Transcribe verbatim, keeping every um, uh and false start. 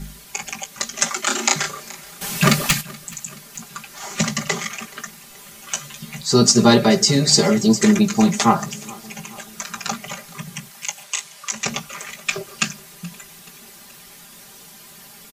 So let's divide it by two, so everything's going to be zero point five.